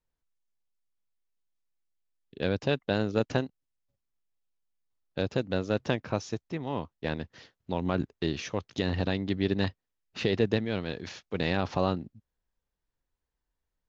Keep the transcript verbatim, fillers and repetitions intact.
Evet evet ben zaten evet, evet ben zaten kastettiğim o. Yani normal e, short giyen herhangi birine şey de demiyorum ya, üf bu ne ya falan.